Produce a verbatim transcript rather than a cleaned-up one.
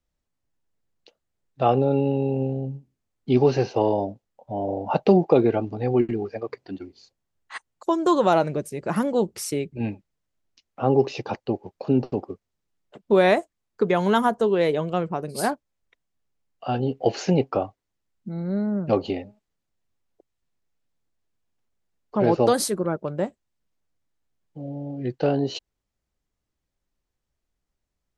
나는 이곳에서 어, 핫도그 가게를 한번 해보려고 생각했던 적이 있어. 콘도그 말하는 거지. 그 한국식. 음, 한국식 핫도그, 콘도그. 왜? 그 명랑 핫도그에 영감을 받은 거야? 아니, 없으니까, 음. 여기엔. 그럼 어떤 그래서, 식으로 할 건데? 어, 일단